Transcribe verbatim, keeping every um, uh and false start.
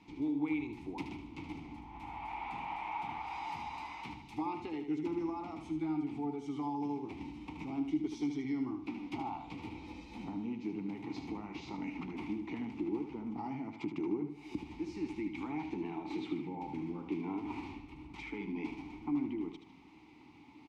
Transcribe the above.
we're waiting for. Vontae, there's going to be a lot of ups and downs before this is all over. Try and keep a sense of humor. Ah, I need you to make a splash, Sonny. If you can't do it, then I have to do it. This is the draft analysis we've all been working on. Trade me. I'm going to do it.